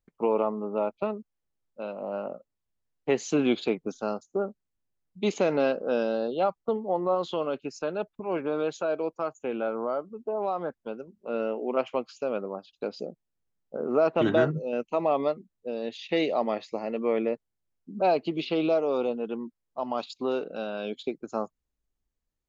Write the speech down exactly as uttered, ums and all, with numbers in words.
programdı zaten. E, testsiz yüksek lisanstı. Bir sene e, yaptım. Ondan sonraki sene proje vesaire o tarz şeyler vardı. Devam etmedim. E, uğraşmak istemedim açıkçası. E, Hı Zaten ben hı. e, tamamen e, şey amaçlı hani böyle belki bir şeyler öğrenirim amaçlı e, yüksek lisans